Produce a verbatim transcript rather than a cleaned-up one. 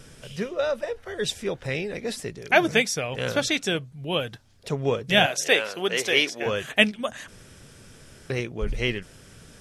Do uh, vampires feel pain? I guess they do. I would think so, yeah. Especially to wood. To wood. Yeah, yeah. steaks. Yeah. Wooden they steaks. Hate wood. Yeah. And they hate wood. Hated